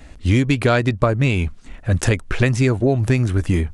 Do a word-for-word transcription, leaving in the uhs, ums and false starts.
You be guided by me, and take plenty of warm things with you.